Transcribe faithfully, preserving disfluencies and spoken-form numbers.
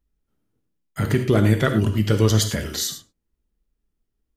Aquest planeta orbita dos estels.